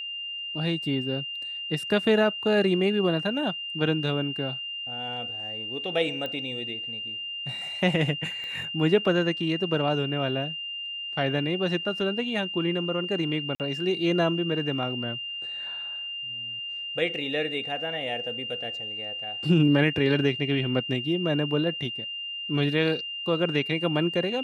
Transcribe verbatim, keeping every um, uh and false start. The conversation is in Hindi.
वही चीज़ है। इसका फिर आपका रीमेक भी बना था ना, वरुण धवन का। हाँ भाई, वो तो भाई हिम्मत ही नहीं हुई देखने की। मुझे पता था कि ये तो बर्बाद होने वाला है, फायदा नहीं। बस इतना सुना था कि यहाँ कूली नंबर वन का रीमेक बन रहा है, इसलिए ये नाम भी मेरे दिमाग में है। भाई ट्रेलर देखा था ना यार, तभी पता चल गया था। मैंने ट्रेलर देखने की भी हिम्मत नहीं की, मैंने बोला ठीक है, मुझे को अगर देखने का मन करेगा